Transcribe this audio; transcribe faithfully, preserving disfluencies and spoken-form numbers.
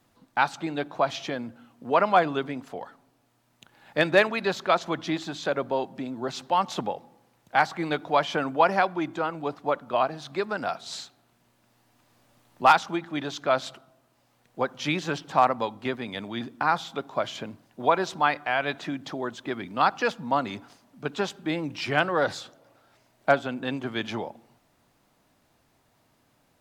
asking the question, what am I living for? And then we discuss what Jesus said about being responsible, asking the question, what have we done with what God has given us? Last week we discussed what Jesus taught about giving, and we asked the question, what is my attitude towards giving? Not just money, but just being generous as an individual.